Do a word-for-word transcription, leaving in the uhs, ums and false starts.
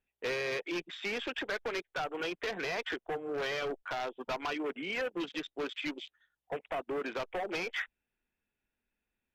É, e se isso estiver conectado na internet, como é o caso da maioria dos dispositivos computadores atualmente,